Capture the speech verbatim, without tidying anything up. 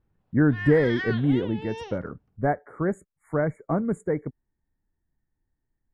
Your day immediately gets better. That crisp, fresh, unmistakable